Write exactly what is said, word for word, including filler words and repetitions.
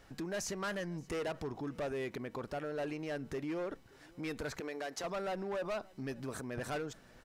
Una semana entera por culpa de que me cortaron la línea anterior, mientras que me enganchaban la nueva, me, me dejaron...